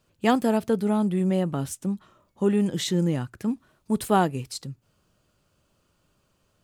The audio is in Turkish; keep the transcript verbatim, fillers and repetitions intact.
Yan tarafta duran düğmeye bastım, holün ışığını yaktım, mutfağa geçtim.